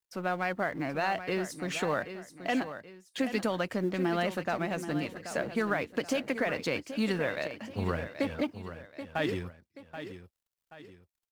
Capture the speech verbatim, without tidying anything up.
without my partner. So that my is partner. for sure. Is for and sure. truth be told, I couldn't do my life without my husband either. So you're right. But take the credit, Jake. You deserve it. Right. Yeah. Right. I do. I do. I do.